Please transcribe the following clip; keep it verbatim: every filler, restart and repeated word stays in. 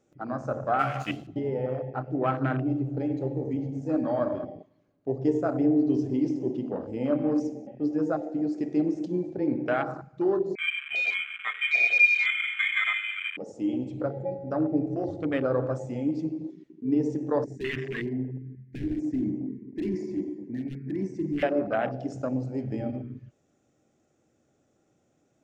a nossa parte, que é atuar na linha de frente ao covid dezenove, porque sabemos dos riscos que corremos, dos desafios que temos que enfrentar todos o paciente, para dar um conforto melhor ao paciente nesse processo aí, sim, triste, né? Triste realidade que estamos vivendo